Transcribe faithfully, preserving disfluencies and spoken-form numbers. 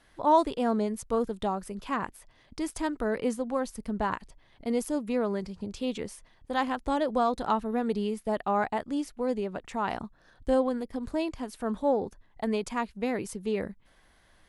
Of all the ailments both of dogs and cats, distemper is the worst to combat, and is so virulent and contagious that I have thought it well to offer remedies that are at least worthy of a trial, though when the complaint has firm hold, and the attack very severe,